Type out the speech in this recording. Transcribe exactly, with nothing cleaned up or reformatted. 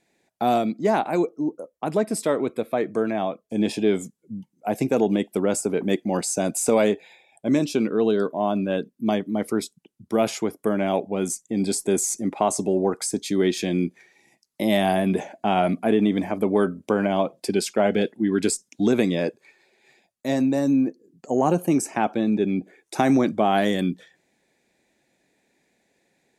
Um, yeah, I w- I'd like to start with the Fight Burnout initiative. I think that'll make the rest of it make more sense. So I, I mentioned earlier on that my, my first brush with burnout was in just this impossible work situation. And um, I didn't even have the word burnout to describe it. We were just living it. And then a lot of things happened and time went by, and